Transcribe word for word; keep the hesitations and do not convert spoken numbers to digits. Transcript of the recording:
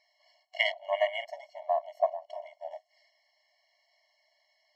che non è niente di che, ma mi fa molto ridere.